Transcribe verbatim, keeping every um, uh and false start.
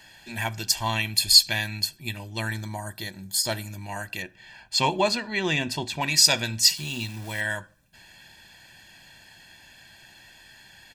didn't have the time to spend, you know, learning the market and studying the market. So it wasn't really until twenty seventeen where